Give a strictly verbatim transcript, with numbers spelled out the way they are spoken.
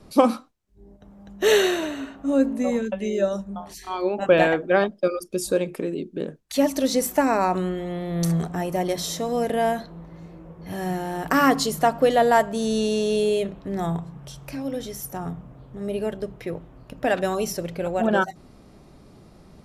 No, Oddio, oddio. bellissimo. No, comunque Vabbè. è veramente uno spessore incredibile. Che altro ci sta mm, a Italia Shore? Eh, ah, ci sta quella là di... No, che cavolo ci sta? Non mi ricordo più. Che poi l'abbiamo visto perché lo guardo Una, sempre.